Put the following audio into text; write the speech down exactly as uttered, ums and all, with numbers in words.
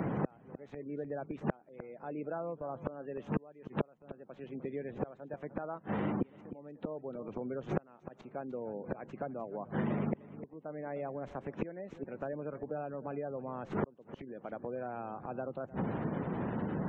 lo que es el nivel de la pista eh, ha librado, todas las zonas de vestuarios y todas las zonas de pasillos interiores está bastante afectada y en este momento, bueno, los bomberos están achicando, achicando agua. En el club también hay algunas afecciones y trataremos de recuperar la normalidad lo más pronto posible para poder a, a dar otra